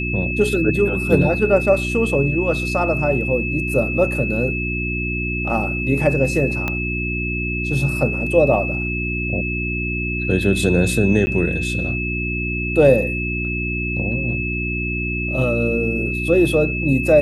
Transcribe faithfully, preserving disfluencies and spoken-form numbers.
嗯，就是你就很难知道，说凶手如果是杀了他以后，你怎么可能啊离开这个现场，这是很难做到的。所以就只能是内部人士了。对，哦，呃，所以说你在